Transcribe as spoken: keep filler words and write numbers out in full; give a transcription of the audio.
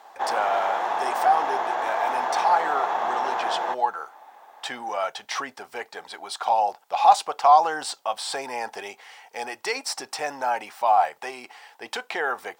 Uh, they founded an entire religious order to uh, to treat the victims. It was called the Hospitallers of Saint Anthony, and it dates to ten ninety-five. They they took care of victims.